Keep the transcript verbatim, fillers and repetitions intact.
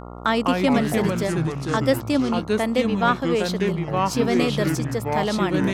ഐതിഹ്യമനുസരിച്ച് അഗസ്ത്യമുനി തന്റെ വിവാഹവേഷത്തിൽ ശിവനെ ദർശിച്ച സ്ഥലമാണിത്.